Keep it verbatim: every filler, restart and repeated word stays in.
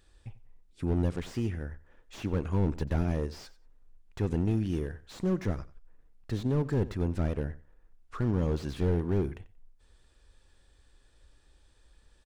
You will never see her. She went home to dyes. Till the new year. Snowdrop. 'Tis no good to invite her. Primrose is very rude.